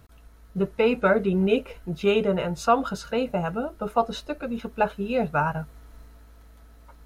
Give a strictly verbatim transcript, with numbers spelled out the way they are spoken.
De paper die Nick, Jayden en Sam geschreven hebben, bevatte stukken die geplagieerd waren.